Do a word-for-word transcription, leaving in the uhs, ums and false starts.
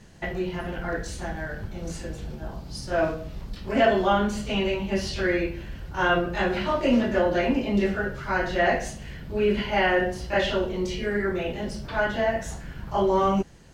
and we have an art center in Simpsonville. So we have a long-standing history um, of helping the building in different projects. We've had special interior maintenance projects along